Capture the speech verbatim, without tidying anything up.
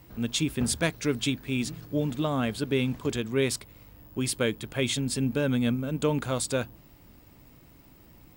And the chief inspector of G Ps warned lives are being put at risk. We spoke to patients in Birmingham and Doncaster.